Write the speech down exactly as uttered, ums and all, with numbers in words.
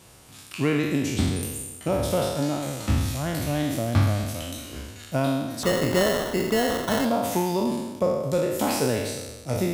really interested. That's first, and fine, fine, fine, fine, fine. Um, so it, it, it, I don't know about fool them, but, but it fascinates them. I think